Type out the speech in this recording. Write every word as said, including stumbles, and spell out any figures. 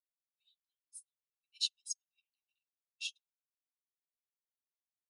Güneş basma perdelerini açtım.